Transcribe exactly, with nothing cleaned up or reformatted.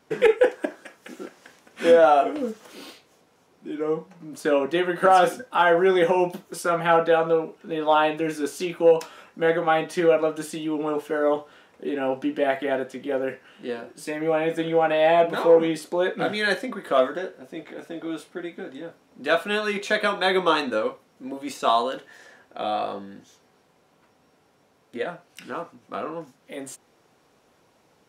Yeah. You know, so David Cross, I really hope somehow down the, the line there's a sequel. Megamind two, I'd love to see you and Will Ferrell, you know, be back at it together. Yeah. Sam, you want anything you want to add before no. we split? I mean, I think we covered it. I think I think it was pretty good, yeah. Definitely check out Megamind, though. The movie's solid. Um, yeah. No, I don't know. And